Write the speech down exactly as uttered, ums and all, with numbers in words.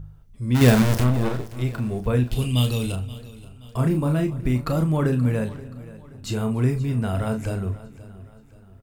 मी ॲमेझॉनवर एक mobile phone मागवला आणि मला एक बेकार मॉडेल मिळाली, ज्यामुळे मी नाराज झालो.